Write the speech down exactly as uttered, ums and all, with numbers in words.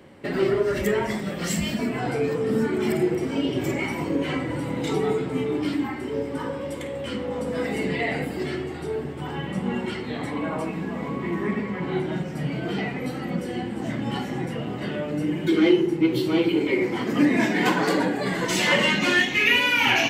Smile, big smile.